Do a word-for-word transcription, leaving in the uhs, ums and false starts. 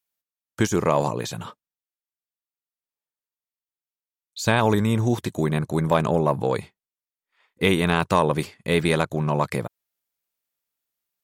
Pysy rauhallisena. Sää oli niin huhtikuinen kuin vain olla voi. Ei enää talvi, ei vielä kunnolla kevät.